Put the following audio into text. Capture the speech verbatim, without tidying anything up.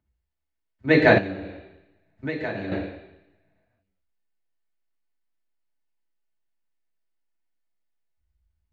Becario, becario.